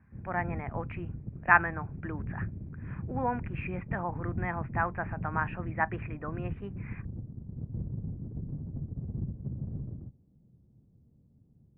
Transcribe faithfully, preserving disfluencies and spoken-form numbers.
Poranené oči, rameno, pľúca. Úlomky šiesteho hrudného stavca sa Tomášovi zapichli do miechy